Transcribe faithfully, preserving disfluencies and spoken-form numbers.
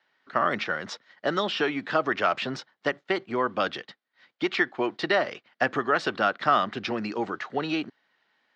car insurance, and they'll show you coverage options that fit your budget. Get your quote today at Progressive dot com to join the over twenty-eight